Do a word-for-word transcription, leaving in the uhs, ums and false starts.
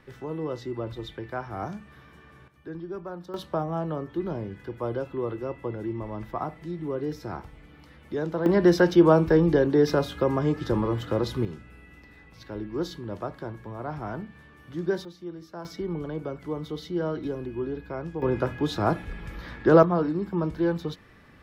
evaluasi Bansos P K H dan juga Bansos Pangan Non-Tunai kepada keluarga penerima manfaat di dua desa, di antaranya Desa Cibanteng dan Desa Sukamahi, Kecamatan Sukaresmi, sekaligus mendapatkan pengarahan juga sosialisasi mengenai bantuan sosial yang digulirkan pemerintah pusat, dalam hal ini Kementerian Sosial.